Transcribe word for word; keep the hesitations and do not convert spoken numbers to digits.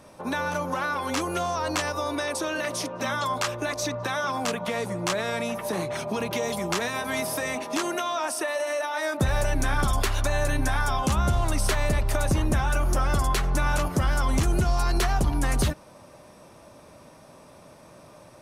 not around. You know I never meant to let you down, let you down. Would've gave you anything, would've gave you everything. You know I said that I am better now, better now. I only say that cause you're not around, not around. You know I never meant to.